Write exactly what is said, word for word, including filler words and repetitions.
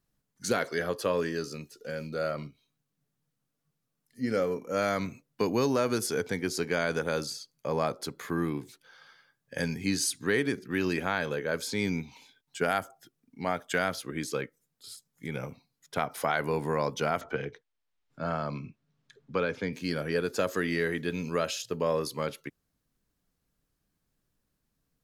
exactly how tall he isn't. And, um, you know, um, but Will Levis, I think, is a guy that has a lot to prove. And he's rated really high. Like I've seen draft mock drafts where he's like, you know, top five overall draft pick. Um, but I think, you know, he had a tougher year. He didn't rush the ball as much.